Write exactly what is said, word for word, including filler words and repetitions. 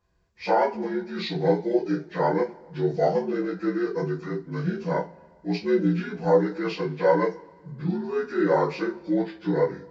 सात मई की सुबह को एक चालक जो वाहन लेने के लिए अधिकृत नहीं था, उसने निजी भाड़े के संचालक ड्यूलवे के यार्ड से कोच चुरा ली।